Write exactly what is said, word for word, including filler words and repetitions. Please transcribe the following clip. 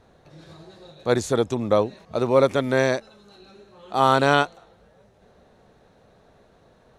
പരിസരത്തുണ്ടാവും. അതുപോലെ തന്നെ ആന